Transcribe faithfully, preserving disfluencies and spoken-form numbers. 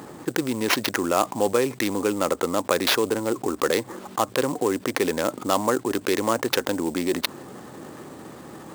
ഇത് വിന്യസിച്ചിട്ടുള്ള മൊബൈൽ ടീമുകൾ നടത്തുന്ന പരിശോധനകൾ ഉൾപ്പെടെ അത്തരം ഒഴിപ്പിക്കലിന് നമ്മൾ ഒരു പെരുമാറ്റച്ചട്ടം രൂപീകരിച്ചു.